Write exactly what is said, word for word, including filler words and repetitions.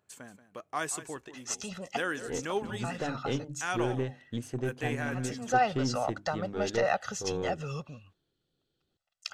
fan, but I support the Eagles. There is no reason at all that they had to. Seil besorgt. Damit möchte er Christine erwürgen.